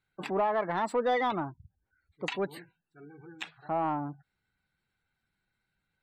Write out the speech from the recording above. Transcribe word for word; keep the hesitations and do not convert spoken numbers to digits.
तो पूरा अगर घास हो जाएगा ना तो कुछ हाँ